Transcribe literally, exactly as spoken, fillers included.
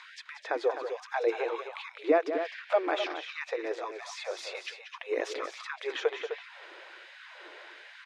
تظاهرات علیه حاکمیت و مشروعیت نظام سیاسی جمهوری اسلامی تبدیل شده.